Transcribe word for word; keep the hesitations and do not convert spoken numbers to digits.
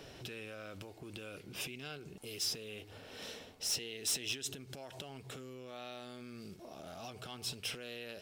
de euh, beaucoup de finales et c'est c'est c'est juste important que euh, on concentre